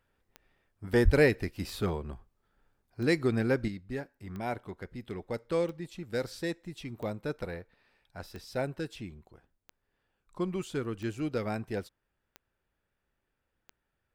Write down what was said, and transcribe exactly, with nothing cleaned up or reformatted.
Vedrete chi sono. Leggo nella Bibbia, in Marco capitolo quattordici, versetti cinquantatré a sessantacinque. Condussero Gesù davanti al